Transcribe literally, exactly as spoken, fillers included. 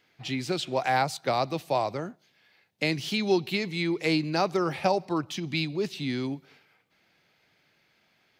Jesus will ask God the Father, and he will give you another helper to be with you